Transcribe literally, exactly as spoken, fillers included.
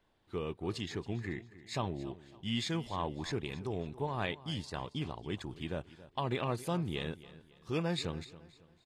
个国际社工日上午，以深化五社联动、关爱一小一老为主题的二零二三年河南省